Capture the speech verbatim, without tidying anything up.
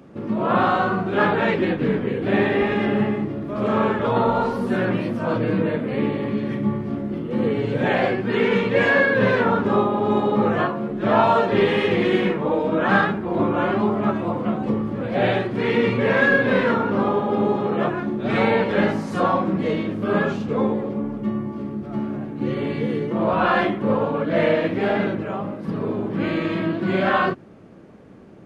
På andra vägen du vill le, förlåsen vad du är med. I äntligen Leonora, ja det är våran kåra, kåra, kåra, kåra. Äntligen Leonora, är det som ni förstår. Vi på Aiko läger bra, så vill vi allt.